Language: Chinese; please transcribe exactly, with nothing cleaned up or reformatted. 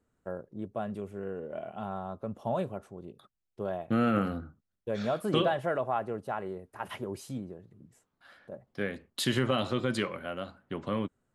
一般就是啊、呃跟朋友一块儿出去。对嗯，对，你要自己干事儿的话，就是家里打打游戏，就是这个意思。对。对，吃吃饭、喝喝酒啥的，有朋友